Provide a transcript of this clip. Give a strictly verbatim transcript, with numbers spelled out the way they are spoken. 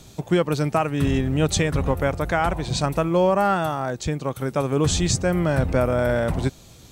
Sono qui a presentarvi il mio centro che ho aperto a Carpi, sessanta all'ora, il centro accreditato Velosystem per